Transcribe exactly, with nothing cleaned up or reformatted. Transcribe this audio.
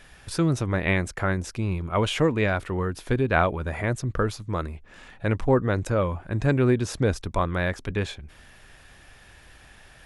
Pursuance of my aunt's kind scheme, I was shortly afterwards fitted out with a handsome purse of money and a portmanteau, and tenderly dismissed upon my expedition.